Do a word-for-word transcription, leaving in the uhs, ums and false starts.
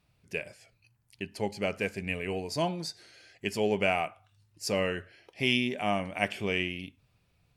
death. It talks about death in nearly all the songs. It's all about... So he um, actually